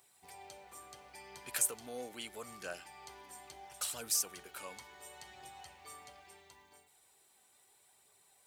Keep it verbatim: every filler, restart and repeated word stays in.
Because the more we wonder, the closer we become.